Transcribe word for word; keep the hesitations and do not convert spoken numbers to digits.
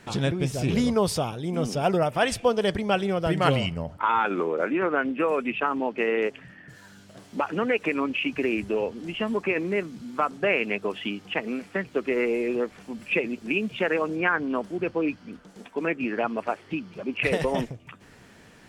Ce n'è il sa, Lino sa, Lino mm. sa. Allora, fa rispondere prima Lino D'Angio. Prima Lino. Allora, Lino D'Angio, diciamo che ma non è che non ci credo, diciamo che a me va bene così, cioè nel senso che cioè, vincere ogni anno pure poi, come dire, dà fastidio, cioè, con...